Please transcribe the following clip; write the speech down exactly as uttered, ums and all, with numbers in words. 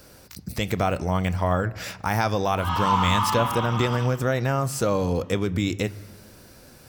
think about it long and hard. I have a lot of grown man stuff that I'm dealing with right now, so it would be it